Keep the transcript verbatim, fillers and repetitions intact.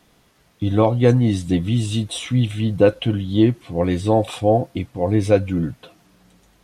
Il organise des visites suivies d'ateliers pour les enfants et pour les adultes.